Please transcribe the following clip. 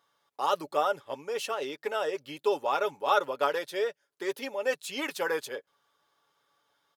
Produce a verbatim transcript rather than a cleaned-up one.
આ દુકાન હંમેશા એકના એક ગીતો વારંવાર વગાડે છે, તેથી મને ચીડ ચડે છે.